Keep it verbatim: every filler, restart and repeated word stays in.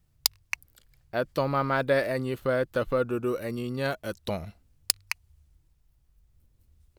Etɔ̃ mama ɖe enyi ƒe teƒe ɖoɖo enyi nye etɔ̃.